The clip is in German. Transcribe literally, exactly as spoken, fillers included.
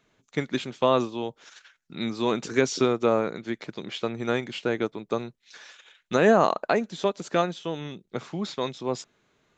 kindlichen Phase so, m, so Interesse da entwickelt und mich dann hineingesteigert und dann, naja, eigentlich sollte es gar nicht so um Fußball und sowas